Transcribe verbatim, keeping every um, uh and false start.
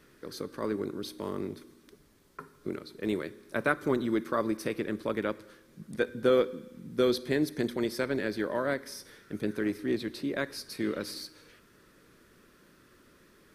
So it probably wouldn't respond. Who knows? Anyway, at that point, you would probably take it and plug it up. The, the, those pins, pin twenty-seven as your R X and pin thirty-three as your T X, to a